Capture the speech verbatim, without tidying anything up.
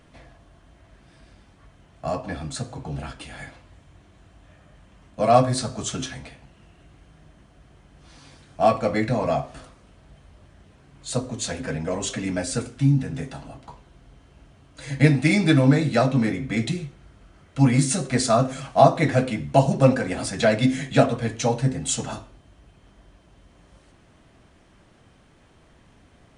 आपने हम सबको गुमराह किया है और आप ही सब कुछ सुलझाएंगे। आपका बेटा और आप सब कुछ सही करेंगे और उसके लिए मैं सिर्फ तीन दिन देता हूं आपको। इन तीन दिनों में या तो मेरी बेटी पूरी इज्जत के साथ आपके घर की बहू बनकर यहां से जाएगी, या तो फिर चौथे दिन सुबह